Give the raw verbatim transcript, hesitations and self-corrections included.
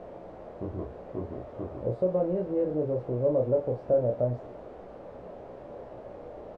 Osoba niezmiernie zasłużona dla powstania państwa.